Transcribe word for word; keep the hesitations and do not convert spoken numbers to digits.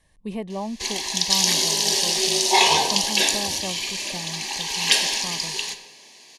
We had long talks and dinings over the whole thing, sometimes by ourselves to stand, sometimes with father.